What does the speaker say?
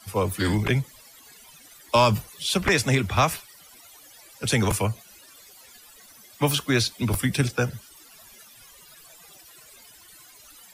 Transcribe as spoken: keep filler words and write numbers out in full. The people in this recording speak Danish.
for at flyve, ikke? Og så blev jeg sådan helt paf. Jeg tænker, hvorfor? Hvorfor skulle jeg sætte den på flytilstand?